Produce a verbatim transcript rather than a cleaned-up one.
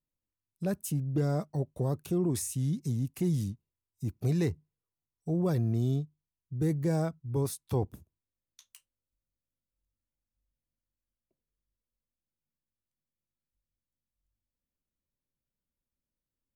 Láti gba ọkọ̀ akérò sí èyíkéyìí ìpínlẹ̀ ó wà ní Berger Bus Stop.